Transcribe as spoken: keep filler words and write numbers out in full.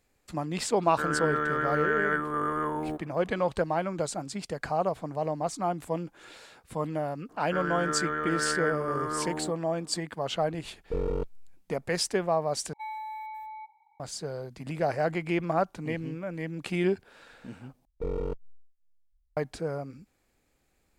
was man nicht so machen sollte, weil ich bin heute noch der Meinung, dass an sich der Kader von Waller Massenheim von, von ähm, einundneunzig bis äh, sechsundneunzig wahrscheinlich der beste war, was, das, was äh, die Liga hergegeben hat, neben, mhm. neben Kiel. Mhm. Seit, ähm,